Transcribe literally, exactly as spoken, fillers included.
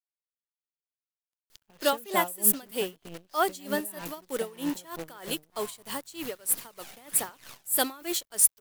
प्रॉफिलॅक्सिस मध्ये अजीवनसत्व पुरवणींच्या कालिक औषधाची व्यवस्था बघण्याचा समावेश असतो.